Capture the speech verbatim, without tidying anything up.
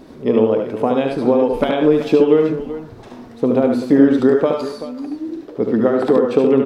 You know, like the finances, well, family, children. Sometimes fears grip us with regards to our children.